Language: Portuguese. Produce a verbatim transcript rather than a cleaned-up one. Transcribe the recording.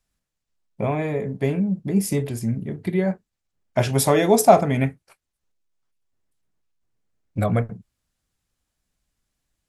Então é bem, bem simples, assim. Eu queria. Acho que o pessoal ia gostar também, né? Não, mas.